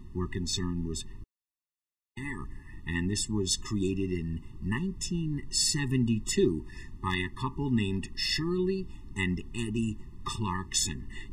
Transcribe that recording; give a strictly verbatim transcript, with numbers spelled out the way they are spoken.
were concerned was air. And this was created in nineteen seventy-two by a couple named Shirley and Eddie Clarkson.